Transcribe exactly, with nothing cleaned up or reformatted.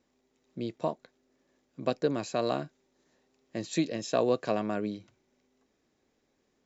Mee Pok Butter Masala and Sweet and Sour Calamari